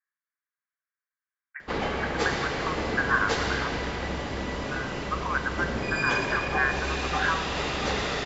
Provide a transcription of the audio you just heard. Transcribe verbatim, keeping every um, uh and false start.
เป็นคนชอบตลาดนะครับเมื่อก่อนจะมาตลาดทำงานแล้วก็เข้า